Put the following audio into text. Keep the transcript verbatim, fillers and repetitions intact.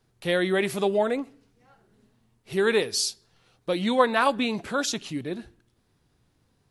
Okay, are you ready for the warning? Yeah. Here it is. But you are now being persecuted